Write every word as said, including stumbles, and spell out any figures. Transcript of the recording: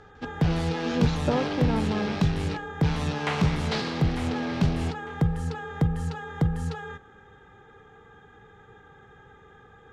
Жестокий роман.